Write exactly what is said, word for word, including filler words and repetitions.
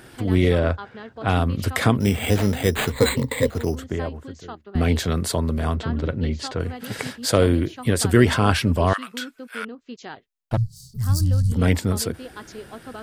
where um, the company hasn't had sufficient capital to be able to do maintenance on the mountain that it needs to. So, you know, it's a very harsh environment. Maintenance